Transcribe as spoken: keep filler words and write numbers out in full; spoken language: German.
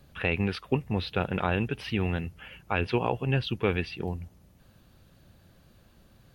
Prägendes Grundmuster in allen Beziehungen, also auch in der Supervision.